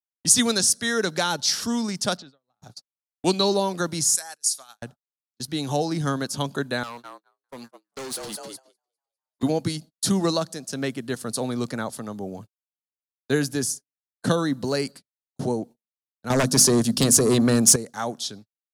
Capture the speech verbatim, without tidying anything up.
You see, when the Spirit of God truly touches our lives, we'll no longer be satisfied just being holy hermits hunkered down from those people. We won't be too reluctant to make a difference, only looking out for number one. There's this Curry Blake quote, and I like to say, if you can't say amen, say ouch. And